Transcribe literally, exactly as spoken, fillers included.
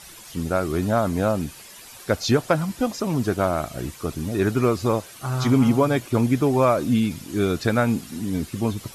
있습니다. 왜냐하면 그러니까 지역 간 형평성 문제가 있거든요. 예를 들어서 아. 지금 이번에 경기도가 이 재난 기본소득